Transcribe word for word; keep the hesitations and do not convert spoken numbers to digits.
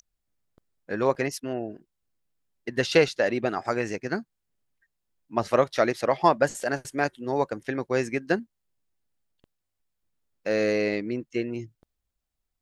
اللي هو كان اسمه الدشاش تقريبا او حاجه زي كده. ما اتفرجتش عليه بصراحه، بس انا سمعت ان هو كان فيلم كويس جدا. آه مين تاني؟